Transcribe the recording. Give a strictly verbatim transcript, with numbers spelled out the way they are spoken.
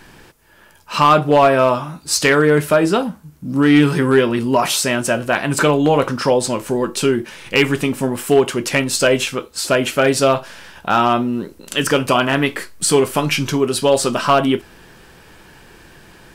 Hardwire stereo phaser. Really, really lush sounds out of that. And it's got a lot of controls on it for it too. Everything from a four to a ten stage, stage phaser. Um, it's got a dynamic sort of function to it as well. So the harder you...